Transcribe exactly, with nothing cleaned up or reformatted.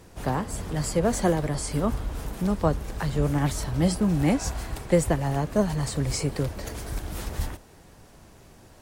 En aquest cas, la seva celebració no pot ajornar-se més d'un mes des de la data de la sol·licitud.